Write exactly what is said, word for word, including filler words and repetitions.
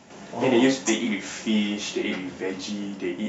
then they use they eat with fish they eat with veggie they eat